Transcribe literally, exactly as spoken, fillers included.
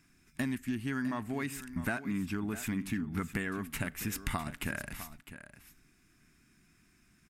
And if you're hearing my voice, that means you're listening to the Bear of Texas podcast.